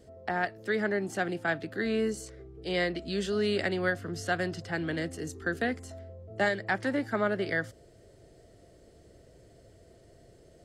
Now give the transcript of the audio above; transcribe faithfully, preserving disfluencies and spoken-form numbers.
at three hundred seventy-five degrees, and usually anywhere from seven to ten minutes is perfect. Then after they come out of the air